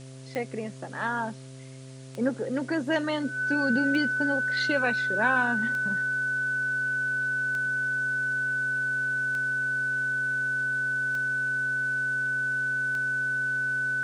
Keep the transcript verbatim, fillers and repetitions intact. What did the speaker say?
se a criança nasce. E no, no casamento do miúdo, quando ele crescer, vai chorar.